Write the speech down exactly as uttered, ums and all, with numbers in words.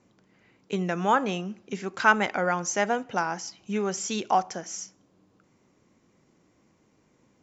In the morning, if you come at around seven plus, you will see otters.